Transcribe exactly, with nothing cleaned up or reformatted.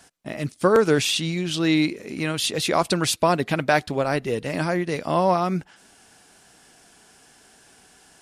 And further, she usually, you know, she, she often responded kind of back to what I did. Hey, how are your day? Oh, I'm,